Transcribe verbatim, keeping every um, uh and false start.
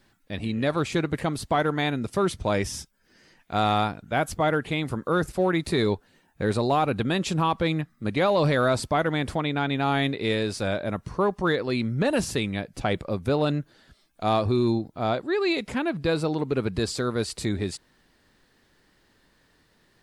and he never should have become Spider-Man in the first place. Uh, that spider came from Earth forty-two. There's a lot of dimension hopping. Miguel O'Hara, Spider-Man twenty ninety-nine, is uh, an appropriately menacing type of villain uh, who uh, really, it kind of does a little bit of a disservice to his